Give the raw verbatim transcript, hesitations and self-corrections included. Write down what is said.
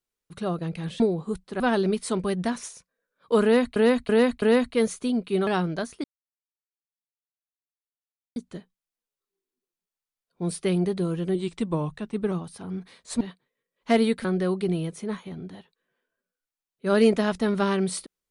Klagan kanske småhuttra väl mitt som på ett dass. Och rök, rök, rök, röken stinker och andas lite. Hon stängde dörren och gick tillbaka till brasan. Som här är ju kande och gned sina händer. Jag har inte haft en varm stund.